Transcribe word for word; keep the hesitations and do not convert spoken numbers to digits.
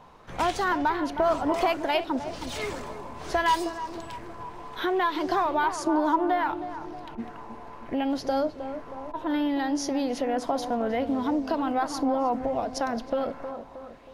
Og så tager han bare hans bog, og nu kan jeg ikke dræbe ham. Sådan. Ham der, han kommer bare og smider ham der. Et eller andet sted. For en eller anden civil, så jeg tror også, han var væk nu. Ham kommer han bare og smider over bordet og tager hans bog.